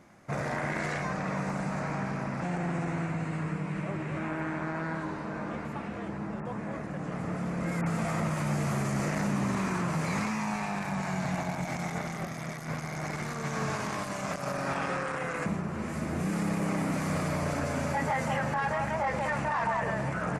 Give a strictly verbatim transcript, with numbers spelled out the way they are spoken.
Atención padre, atención padre.